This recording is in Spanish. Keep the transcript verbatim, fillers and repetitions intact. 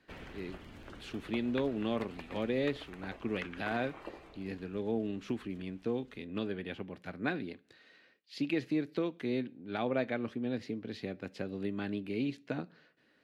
eh, sufriendo unos rigores, una crueldad y desde luego un sufrimiento que no debería soportar nadie. Sí que es cierto que la obra de Carlos Jiménez siempre se ha tachado de maniqueísta,